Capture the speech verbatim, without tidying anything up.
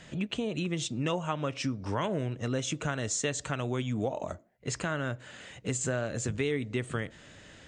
you can't even know how much you've grown unless you kind of assess kind of where you are. It's kind of, it's a, it's a very different